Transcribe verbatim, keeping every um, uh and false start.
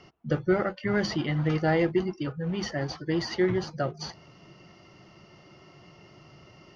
The poor accuracy and reliability of the missiles raised serious doubts.